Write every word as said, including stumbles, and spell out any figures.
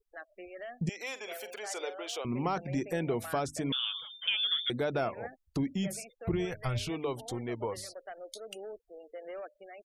The Eid al-Fitr celebration marked the end of fasting, gather to eat, pray, and show love to neighbors.